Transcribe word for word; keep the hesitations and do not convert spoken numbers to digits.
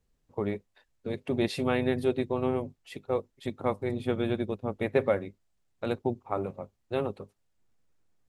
করি। তো একটু বেশি মাইনের যদি কোনো শিক্ষক শিক্ষক হিসেবে যদি কোথাও পেতে পারি, তাহলে খুব ভালো হয়, জানো তো।